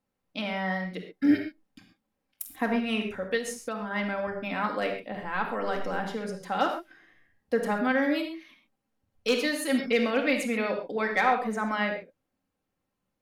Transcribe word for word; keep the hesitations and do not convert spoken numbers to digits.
and having a purpose behind my working out, like a half or like last year was a tough, the Tough Mudder, I mean, it just, it, it motivates me to work out because I'm like,